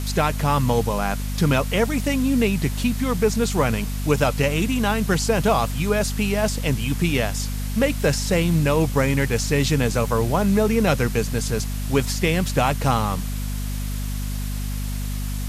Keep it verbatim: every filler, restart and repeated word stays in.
Stamps dot com mobile app to mail everything you need to keep your business running with up to eighty-nine percent off U S P S and U P S. Make the same no-brainer decision as over one million other businesses with Stamps dot com.